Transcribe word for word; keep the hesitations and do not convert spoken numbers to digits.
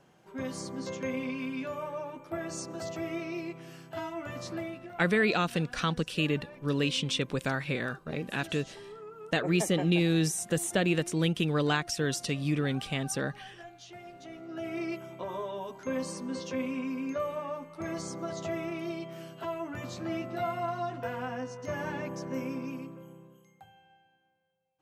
Christmas tree, oh Christmas tree, how richly... Our very often complicated relationship with our hair, right? After that recent news, the study that's linking relaxers to uterine cancer. Oh Christmas tree, oh Christmas tree, how richly God has decked thee.